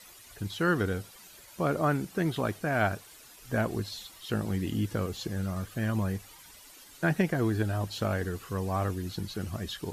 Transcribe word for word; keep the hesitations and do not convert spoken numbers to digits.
conservative. But on things like that, that was certainly the ethos in our family. I think I was an outsider for a lot of reasons in high school.